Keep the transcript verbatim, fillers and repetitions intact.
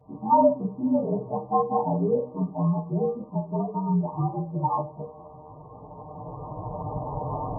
Ich habe viele Berichterstatter erlebt und er hat wirklich hervorragende Arbeit geleistet.